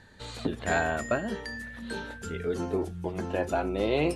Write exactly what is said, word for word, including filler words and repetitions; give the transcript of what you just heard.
Sudah apa? Untuk pengecatannya